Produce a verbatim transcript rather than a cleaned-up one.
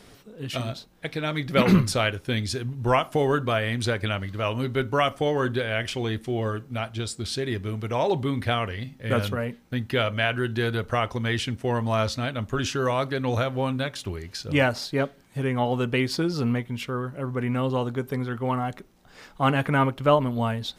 issues. Uh, economic development side of things, brought forward by Ames Economic Development, but brought forward actually for not just the city of Boone, but all of Boone County. And that's right. I think uh, Madrid did a proclamation for him last night, and I'm pretty sure Ogden will have one next week. So. Yes, yep, hitting all the bases and making sure everybody knows all the good things are going on, on economic development-wise.